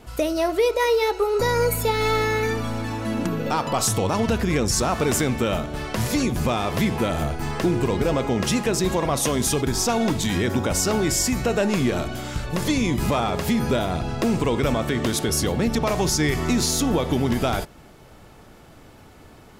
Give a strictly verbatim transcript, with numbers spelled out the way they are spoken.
Tenham vida em abundância. A Pastoral da Criança apresenta Viva a Vida, um programa com dicas e informações sobre saúde, educação e cidadania. Viva a Vida, um programa feito especialmente para você e sua comunidade.